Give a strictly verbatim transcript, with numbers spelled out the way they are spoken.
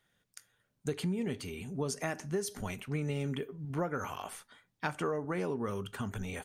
The community was at this point renamed Bruggerhof, after a railroad company